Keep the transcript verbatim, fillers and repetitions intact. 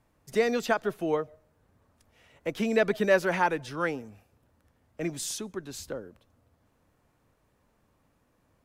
Daniel chapter four, and King Nebuchadnezzar had a dream, and he was super disturbed.